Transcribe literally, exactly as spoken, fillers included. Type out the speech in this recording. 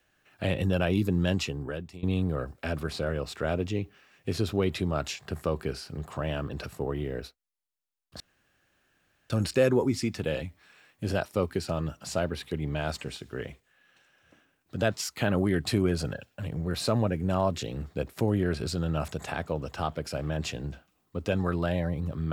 And then I even mentioned red teaming or adversarial strategy. It's just way too much to focus and cram into four years. So instead, what we see today is that focus on a cybersecurity master's degree. But that's kind of weird too, isn't it? I mean, we're somewhat acknowledging that four years isn't enough to tackle the topics I mentioned, but then we're layering a